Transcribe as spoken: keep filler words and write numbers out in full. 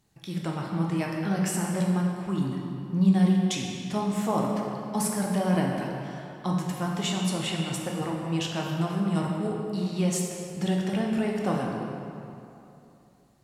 W takich domach mody jak Alexander McQueen, Nina Ricci, Tom Ford, Oscar de la Renta od dwa tysiące osiemnastego roku mieszka w Nowym Jorku i jest dyrektorem projektowym.